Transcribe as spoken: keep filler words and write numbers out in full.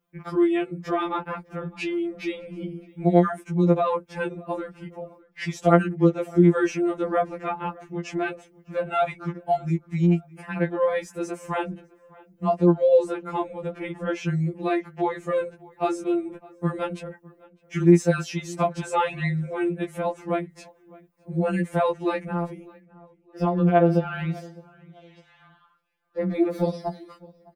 Korean drama actor Jin Jin-hee morphed with about ten other people. She started with a free version of the Replika app, which meant that Navi could only be categorized as a friend, not the roles that come with a paid version like boyfriend, husband, or mentor. Julie says she stopped designing when it felt right, when it felt like Navi. It's all about his eyes. They're beautiful.